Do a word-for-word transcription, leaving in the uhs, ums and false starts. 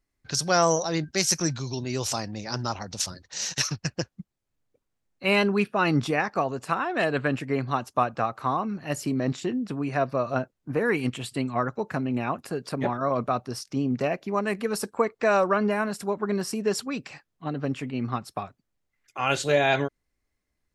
Because, well, I mean, basically Google me, you'll find me. I'm not hard to find. And we find Jack all the time at adventure game hotspot dot com. As he mentioned, we have a, a very interesting article coming out to, tomorrow yep. about the Steam Deck. You want to give us a quick uh, rundown as to what we're going to see this week on Adventure Game Hotspot? Honestly, I haven't